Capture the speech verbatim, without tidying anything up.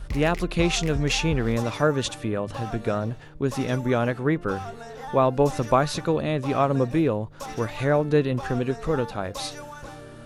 The application of machinery in the harvest field had begun with the embryonic reaper, while both the bicycle and the automobile were heralded in primitive prototypes.